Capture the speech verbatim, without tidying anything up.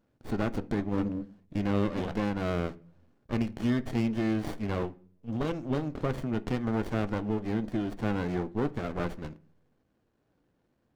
So that's a big one, you know, and yeah. then uh, any gear changes, you know, one one question that team members have that we'll get into is kind of your workout regimen.